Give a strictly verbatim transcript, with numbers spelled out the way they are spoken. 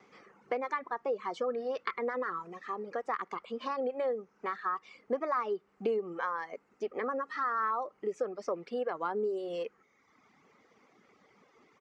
เป็นอาการปกติค่ะช่วงนี้หน้าหนาวนะคะมันก็จะอากาศแห้งๆนิดนึงนะคะไม่เป็นไรดื่มจิบน้ำมันมะพร้าวหรือส่วนผสมที่แบบว่ามี